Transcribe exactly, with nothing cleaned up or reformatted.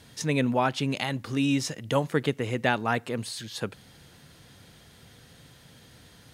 listening and watching, and please don't forget to hit that like and subscribe.